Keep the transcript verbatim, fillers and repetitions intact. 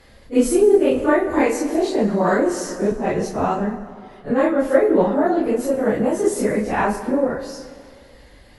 "They seem to think learn quite sufficient, Horace," replied his father, "and I am afraid you will hardly consider it necessary to ask yours."